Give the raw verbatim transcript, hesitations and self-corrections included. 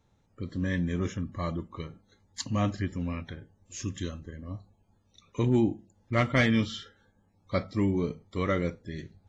ප්‍රථමයෙන් නිරෝෂන් පාදුක්ක මන්ත්‍රීතුමාට සුචිවන්ත වෙනවා. ඔහු ලංකා නිවුස් කතෘව තෝරාගත්තේ